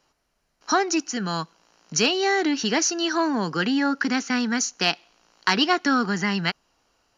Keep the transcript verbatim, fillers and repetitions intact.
本日も ジェイアール 東日本をご利用くださいましてありがとうございます。